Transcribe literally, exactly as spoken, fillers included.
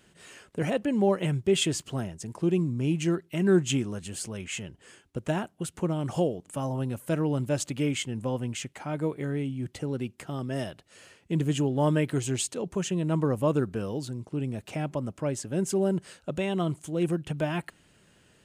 There had been more ambitious plans, including major energy legislation, but that was put on hold following a federal investigation involving Chicago area utility ComEd. Individual lawmakers are still pushing a number of other bills, including a cap on the price of insulin, a ban on flavored tobacco,